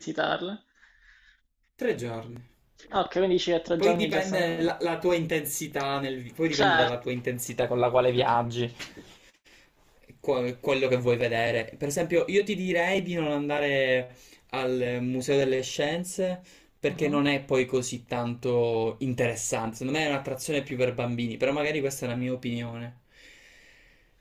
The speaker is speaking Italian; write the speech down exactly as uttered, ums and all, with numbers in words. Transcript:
visitarle? Tre giorni. Ok, quindi dici che tre Poi giorni già dipende sono... la, la tua intensità nel, poi dipende Certo. dalla tua intensità con la quale viaggi, que- quello che vuoi vedere. Per esempio, io ti direi di non andare al Museo delle Scienze perché Mhm. non è poi così tanto interessante. Secondo me è un'attrazione più per bambini, però magari questa è la mia opinione.